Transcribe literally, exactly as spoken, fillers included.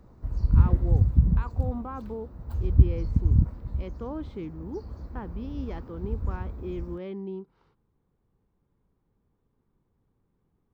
àwọ̀, akóńbábo, èdè ẹ̀sìn, ẹ̀tọ́ òṣèlú tàbí ìyàtọ̀ nípa èrò ẹni.